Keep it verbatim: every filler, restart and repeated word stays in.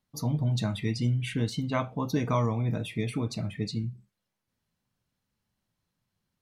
总统奖学金是新加坡最高荣誉的学术奖学金。